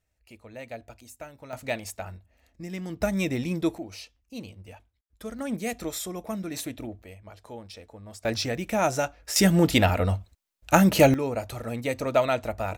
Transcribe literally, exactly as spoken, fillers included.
che collega il Pakistan con l'Afghanistan, nelle montagne dell'Hindu Kush, in India. Tornò indietro solo quando le sue truppe, malconce e con nostalgia di casa, si ammutinarono. Anche allora tornò indietro da un'altra parte.